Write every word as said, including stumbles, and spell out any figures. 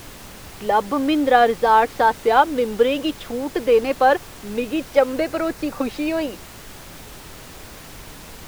Club Mahindra resorts आसेआ मिंबरें गी छूट देने पर मिगी चंभे भरोची खुशी होई।